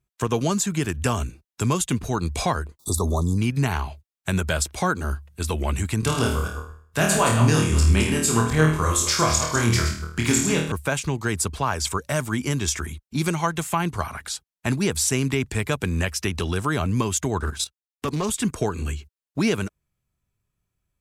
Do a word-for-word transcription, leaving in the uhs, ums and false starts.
For the ones who get it done, the most important part is the one you need now. And the best partner is the one who can deliver. That's why millions of maintenance and repair pros trust Grainger, because we have professional-grade supplies for every industry, even hard-to-find products. And we have same-day pickup and next-day delivery on most orders. But most importantly, we have an